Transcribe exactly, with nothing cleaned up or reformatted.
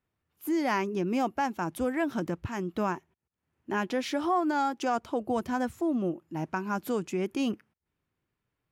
自然也没有办法做任何的判断。那这时候呢，就要透过他的父母来帮他做决定。